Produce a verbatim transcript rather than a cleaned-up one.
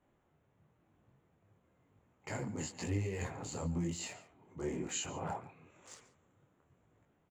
как быстрее забыть бывшего.